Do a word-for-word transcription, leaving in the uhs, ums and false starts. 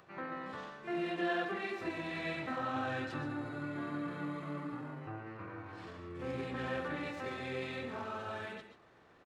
In everything I do, in everything I do.